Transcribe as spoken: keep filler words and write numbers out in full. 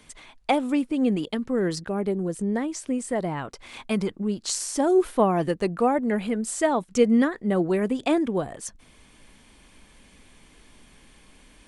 Everything in the emperor's garden was nicely set out, and it reached so far that the gardener himself did not know where the end was.